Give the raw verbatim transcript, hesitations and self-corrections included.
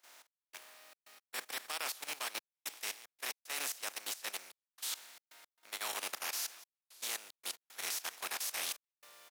Me preparas un banquete en presencia de mis enemigos. Me honras, ungiendo mi cabeza con aceite.